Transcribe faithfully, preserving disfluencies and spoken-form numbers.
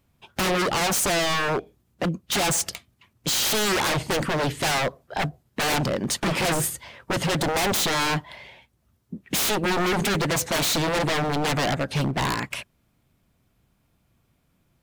And we also just, she, I think, really felt abandoned because with her dementia, she, we moved her to this place, she lived there and we never ever came back.